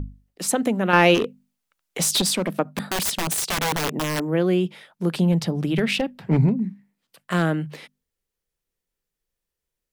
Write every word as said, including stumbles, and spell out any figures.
something that I, it's just sort of a personal study right now. I'm really looking into leadership. Mm-hmm. Um,